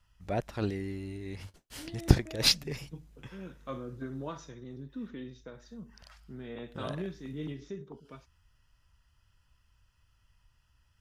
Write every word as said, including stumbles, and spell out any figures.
Battre les... les trucs achetés. Ah ben deux mois, c'est rien du tout, félicitations. Mais tant ouais. mieux, c'est bien utile pour passer.